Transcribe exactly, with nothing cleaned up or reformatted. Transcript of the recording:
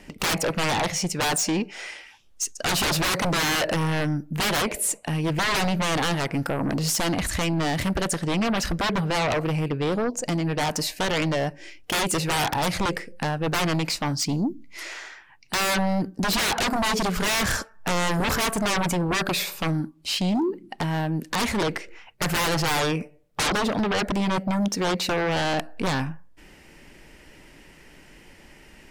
Je kijkt ook naar je eigen situatie. Als je als werkende uh, werkt, uh, je wil daar niet mee in aanraking komen. Dus het zijn echt geen, uh, geen prettige dingen, maar het gebeurt nog wel over de hele wereld. En inderdaad dus verder in de ketens waar eigenlijk uh, we bijna niks van zien. Um, dus ja, ook een beetje de vraag, uh, hoe gaat het nou met die workers van Shein? Um, eigenlijk ervaren zij al deze onderwerpen die je net noemt, Rachel, uh, ja...